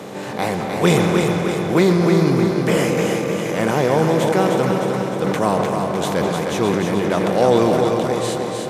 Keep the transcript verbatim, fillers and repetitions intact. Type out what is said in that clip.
And win, win, win, win, win, win, bang. And I almost got them. The problem was that my children ended up all over the place.